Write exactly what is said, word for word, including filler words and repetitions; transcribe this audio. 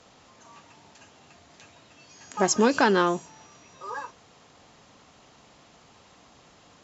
восьмой канал